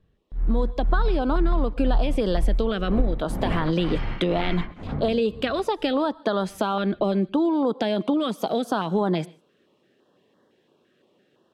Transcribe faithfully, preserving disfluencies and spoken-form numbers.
Mutta paljon on ollut kyllä esillä se tuleva muutos tähän liittyen. Eli osakeluettelossa on, on tullut tai on tulossa osa huoneista